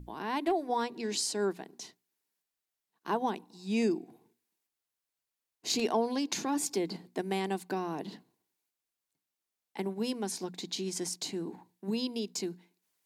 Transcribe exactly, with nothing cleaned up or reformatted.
Well, I don't want your servant. I want you. She only trusted the man of God. And we must look to Jesus too. We need to